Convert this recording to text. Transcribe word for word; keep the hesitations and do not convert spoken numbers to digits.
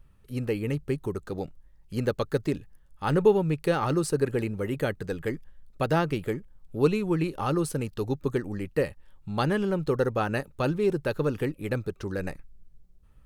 இந்த இணைப்பை கொடுக்கவும். இந்த பக்கத்தில் அனுபவமிக்க ஆலோசகர்களின் வழிகாட்டுதல்கள், பதாகைகள், ஒலி ஒளி ஆலோசனைத் தொகுப்புகள் உள்ளிட்ட மனநலம் தொடர்பான பல்வேறு தகவல்கள் இடம்பெற்றுள்ளன.